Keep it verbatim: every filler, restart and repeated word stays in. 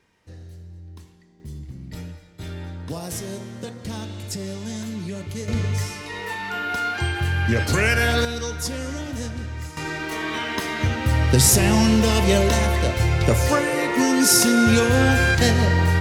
Was it the cocktail in your kiss? Your pretty little tyranness. The sound of your laughter, the fragrance in your hair.